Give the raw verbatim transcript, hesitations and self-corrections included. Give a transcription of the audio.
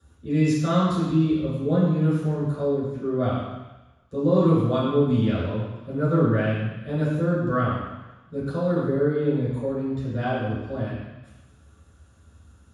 It is found to be of one uniform color throughout. The load of one will be yellow, another red, and a third brown, the color varying according to that of the plant.